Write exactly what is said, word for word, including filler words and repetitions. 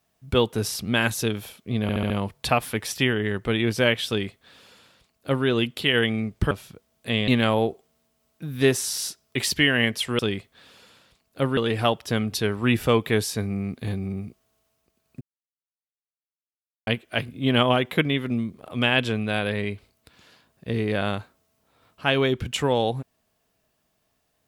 built this massive, you know, you know, tough exterior, but he was actually a really caring person. And, you know, this experience really, uh, really helped him to refocus and, and I, I, you know, I couldn't even imagine that a, a, uh, highway patrol